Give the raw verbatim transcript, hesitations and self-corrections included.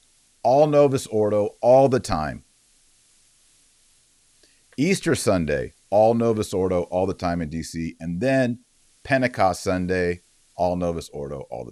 all Novus Ordo, all the time. Easter Sunday, all Novus Ordo, all the time in D C. And then Pentecost Sunday, all Novus Ordo, all the